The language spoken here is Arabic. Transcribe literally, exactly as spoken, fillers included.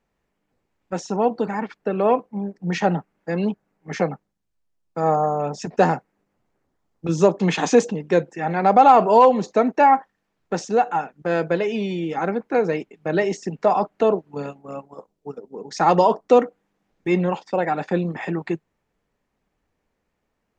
بس برضه انت عارف انت اللي هو م- مش انا فاهمني، مش انا، فسبتها. بالظبط مش حاسسني بجد يعني، انا بلعب اه ومستمتع، بس لا ب- بلاقي عارف انت زي بلاقي استمتاع اكتر و... و... و... و... وسعاده اكتر باني اروح اتفرج على فيلم حلو كده.